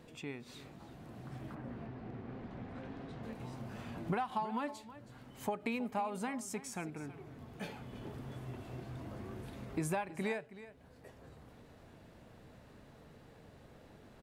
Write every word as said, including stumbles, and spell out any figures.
Cheers. Beta, how much? fourteen thousand six hundred. Is that clear?